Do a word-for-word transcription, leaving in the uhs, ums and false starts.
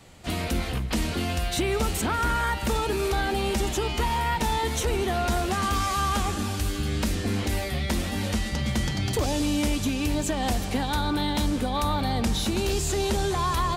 She works hard for the money, just to better treat her right. Twenty-eight years have come and gone, and she's seen a lot.